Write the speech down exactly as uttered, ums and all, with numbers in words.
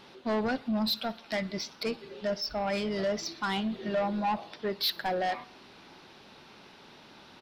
Over most of the district, the soil is fine loam of rich color.